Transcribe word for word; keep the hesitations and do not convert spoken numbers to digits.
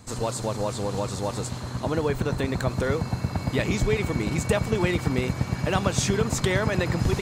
Watch this, watch this, watch this, watch this, watch this. I'm gonna wait for the thing to come through. Yeah, he's waiting for me. He's definitely waiting for me. And I'm gonna shoot him, scare him, and then complete the